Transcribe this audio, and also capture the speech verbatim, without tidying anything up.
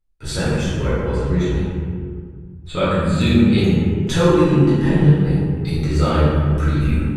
percentage to where it was originally. So I could zoom in totally independently in Design and Preview.